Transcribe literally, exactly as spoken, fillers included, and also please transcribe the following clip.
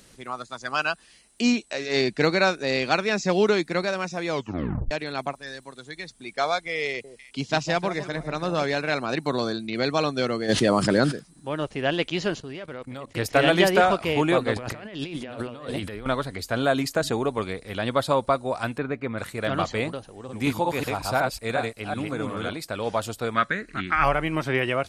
firmado esta semana. Y eh, creo que era de Guardian seguro, y creo que además había otro diario en la parte de Deportes Hoy que explicaba que quizás sea porque están esperando todavía el Real Madrid por lo del nivel Balón de Oro que decía Evangelio antes. Bueno, Zidane le quiso en su día, pero no, que está en la lista, que Julio, que está, en el Lille ya habló, no, ¿eh? Y te digo una cosa, que está en la lista seguro porque el año pasado Paco, antes de que emergiera no, Mbappé, no, seguro, seguro, dijo que Hazard era el número uno de la lista. Luego pasó esto de Mbappé y... Ahora mismo sería llevar